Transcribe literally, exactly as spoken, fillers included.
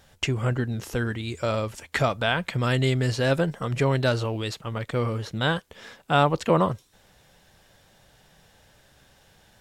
two hundred thirty of The Cutback. My name is Evan. I'm joined, as always, by my co-host, Matt. Uh, what's going on?